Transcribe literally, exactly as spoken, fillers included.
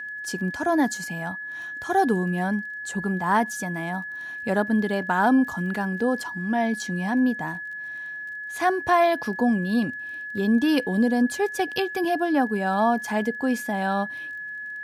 지금 털어놔 주세요. 털어놓으면 조금 나아지잖아요. 여러분들의 마음 건강도 정말 중요합니다. 삼팔구공님, 옌디 오늘은 출첵 일 등 해보려고요. 잘 듣고 있어요.